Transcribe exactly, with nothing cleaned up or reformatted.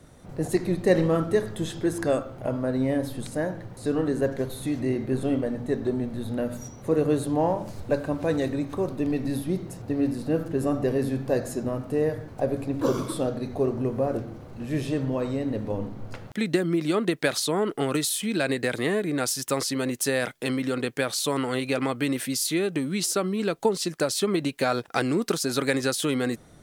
L'insécurité alimentaire touche presque un Malien sur cinq, selon les aperçus des besoins humanitaires deux mille dix-neuf. Fort heureusement, la campagne agricole deux mille dix-huit deux mille dix-neuf présente des résultats excédentaires avec une production agricole globale jugée moyenne et bonne. Plus d'un million de personnes ont reçu l'année dernière une assistance humanitaire. Un million de personnes ont également bénéficié de huit cent mille consultations médicales. En outre, ces organisations humanitaires